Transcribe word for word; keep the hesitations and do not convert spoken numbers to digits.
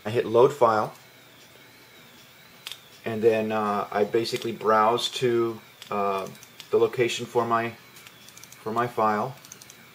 I hit load file, and then uh, I basically browse to uh, the location for my for my file.